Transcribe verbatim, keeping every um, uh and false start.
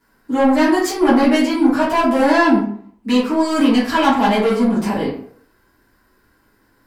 रंजानो थिनहरनाय बायदि नुखाथारदों बेखौ ओरैनो खालामफ्लानाय बायदि नुथारो।